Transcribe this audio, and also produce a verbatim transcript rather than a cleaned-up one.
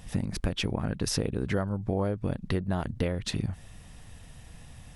things Pecha wanted to say to the drummer boy, but did not dare to.